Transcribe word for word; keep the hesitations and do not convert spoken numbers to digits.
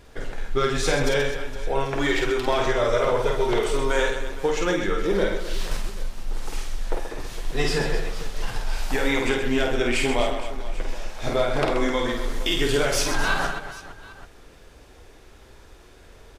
Böylece sen de onun bu yaşadığı maceralara ortak oluyorsun ve hoşuna gidiyor değil mi? Neyse, yarın yapacak dünya kadar işim var. Hemen hemen uyumalıyım. İyi geceler.